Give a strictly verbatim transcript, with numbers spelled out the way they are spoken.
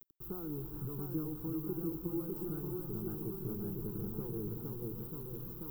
do Wydziału Polityki Społecznej na naszej stronie internetowej.